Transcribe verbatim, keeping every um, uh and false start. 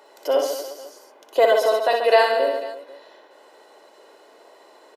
que no son tan grandes,